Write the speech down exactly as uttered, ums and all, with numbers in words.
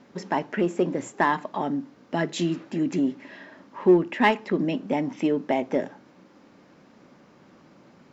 was by praising the staff on budgie duty, who tried to make them feel better.